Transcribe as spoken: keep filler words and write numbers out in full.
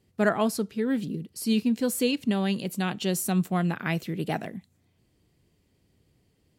but are also peer-reviewed, so you can feel safe knowing it's not just some form that I threw together.